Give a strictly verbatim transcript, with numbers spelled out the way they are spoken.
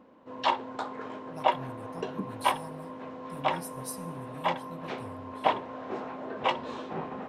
La Comunitat Valenciana té més de cinc milions d'habitants.